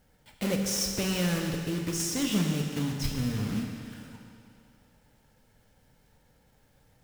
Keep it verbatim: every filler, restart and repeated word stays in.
and expand a decision-making team